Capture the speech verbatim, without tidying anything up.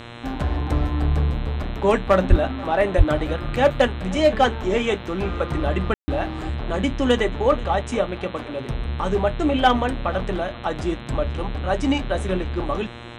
Code படத்துல மறைந்த நடிகர் கேப்டன் விஜயகாந்த் ஏஐ தொழில்நுட்பத்தின் அடிப்படையில நடித்துள்ளதை போல் காட்சி அமைக்கப்பட்டுள்ளது. அது மட்டும் இல்லாமல் படத்துல அஜித் மற்றும் ரஜினி ரசிகர்களுக்கு மகிழ்ச்சி